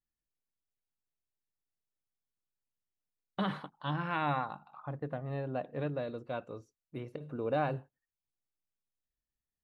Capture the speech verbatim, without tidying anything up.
Ah, ah, aparte también eres la, eres la de los gatos. Dijiste plural.